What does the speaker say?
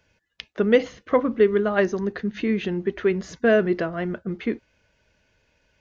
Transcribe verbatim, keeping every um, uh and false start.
The myth probably relies on the confusion between spermidine and putrescine.